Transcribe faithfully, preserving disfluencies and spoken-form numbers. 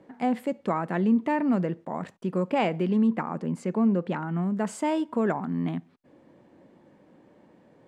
è effettuata all'interno del portico, che è delimitato in secondo piano da sei colonne.